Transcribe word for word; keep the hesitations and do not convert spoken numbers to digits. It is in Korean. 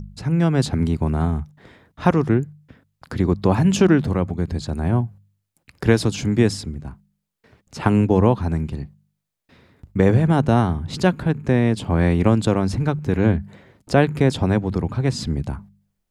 상념에 잠기거나 하루를 그리고 또 한 주를 돌아보게 되잖아요. 그래서 준비했습니다. 장 보러 가는 길. 매 회마다 시작할 때 저의 이런저런 생각들을 짧게 전해보도록 하겠습니다.